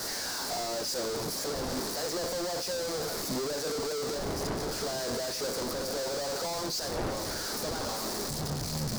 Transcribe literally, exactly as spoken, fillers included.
Uh, so, thanks a lot for watching. You guys have a great day. Stay subscribed. Dash from Control dot com. Signing off. Bye-bye.